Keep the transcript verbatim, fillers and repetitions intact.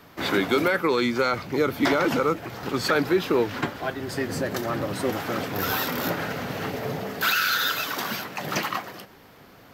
Pretty good mackerel. He's uh, he had a few guys at it. It was the same fish, or? I didn't see the second one, but I saw the first one.